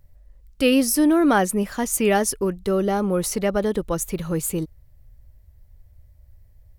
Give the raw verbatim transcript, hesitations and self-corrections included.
তেইছ জুনৰ মাজনিশা ছিৰাজ উদ দৌলা মুৰ্ছিদাবাদত উপস্থিত হৈছিল।